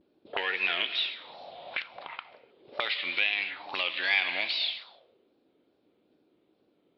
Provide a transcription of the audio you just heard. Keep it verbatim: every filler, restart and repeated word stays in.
Recording notes. Question being, loved your animals.